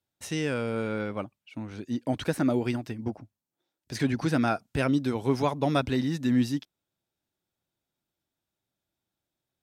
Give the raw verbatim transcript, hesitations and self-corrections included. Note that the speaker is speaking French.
C'est, heu, voilà, genre je et en tout cas, ça m'a orienté beaucoup. Parce que du coup, ça m'a permis de revoir dans ma playlist des musiques